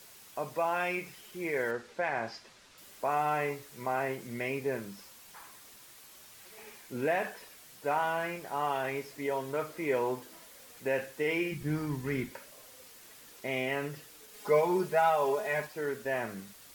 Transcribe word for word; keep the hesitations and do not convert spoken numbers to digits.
Abide here fast by my maidens. Let thine eyes be on the field that they do reap, and go thou after them.